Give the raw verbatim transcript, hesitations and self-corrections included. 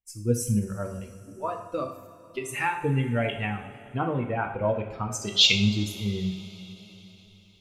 to listeners are like, what the f- is happening right now? Not only that, but all the constant changes in